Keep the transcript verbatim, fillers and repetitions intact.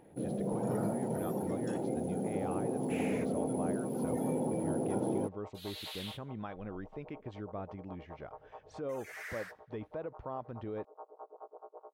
Just a quick reminder, if you're not familiar, it's the new A I that's going to make us all fired. So if you're against universal basic income, you might want to rethink it because you're about to lose your job. So, but they fed a prompt into it.